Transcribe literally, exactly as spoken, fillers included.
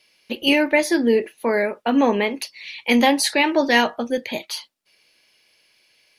irresolute for a moment, and then scrambled out of the pit.